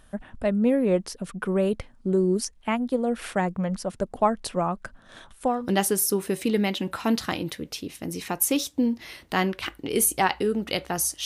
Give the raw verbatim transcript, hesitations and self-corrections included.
by myriads of great, loose, angular fragments of the quartz rock. Und das ist so für viele Menschen kontraintuitiv. Wenn sie verzichten, dann kann, ist ja irgendetwas